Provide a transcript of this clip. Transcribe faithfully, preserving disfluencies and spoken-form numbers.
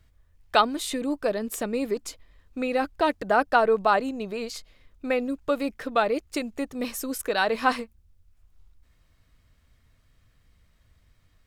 ਕੰਮ ਸ਼ੁਰੂ ਕਰਨ ਸਮੇਂ ਵਿੱਚ ਮੇਰਾ ਘਟਦਾ ਕਾਰੋਬਾਰੀ ਨਿਵੇਸ਼ ਮੈਨੂੰ ਭਵਿੱਖ ਬਾਰੇ ਚਿੰਤਤ ਮਹਿਸੂਸ ਕਰਾ ਰਿਹਾ ਹੈ।